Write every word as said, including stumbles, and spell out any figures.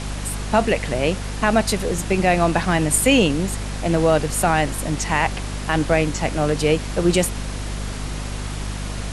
publicly, how much of it has been going on behind the scenes in the world of science and tech and brain technology that we just